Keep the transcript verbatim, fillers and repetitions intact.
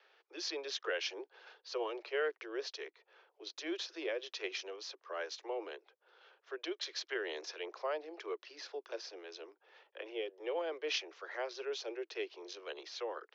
This indiscretion, so uncharacteristic, was due to the agitation of a surprised moment, for Duke's experience had inclined him to a peaceful pessimism, and he had no ambition for hazardous undertakings of any sort.